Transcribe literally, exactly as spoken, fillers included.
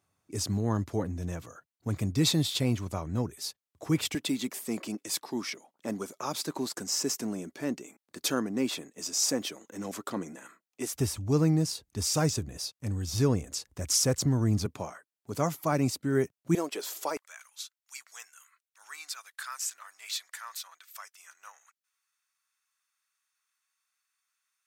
is more important than ever. When conditions change without notice, quick strategic thinking is crucial, and with obstacles consistently impending, determination is essential in overcoming them. It's this willingness, decisiveness, and resilience that sets Marines apart. With our fighting spirit, we don't just fight battles, we win them. Marines are the constant our nation counts on to fight the unknown.